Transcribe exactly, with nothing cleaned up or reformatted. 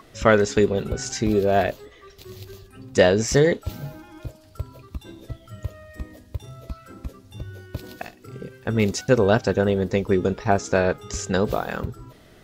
farthest we went was to that desert. I mean, to the left, I don't even think we went past that snow biome.